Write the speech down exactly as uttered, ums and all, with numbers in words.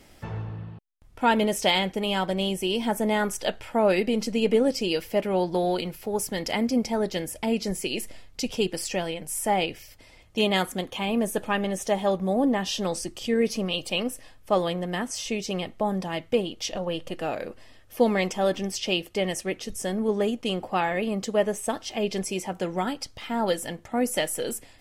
Prime Minister Anthony Albanese has announced a probe into the ability of federal law enforcement and intelligence agencies to keep Australians safe. The announcement came as the Prime Minister held more national security meetings following the mass shooting at Bondi Beach a week ago. Former Intelligence Chief Dennis Richardson will lead the inquiry into whether such agencies have the right powers and processes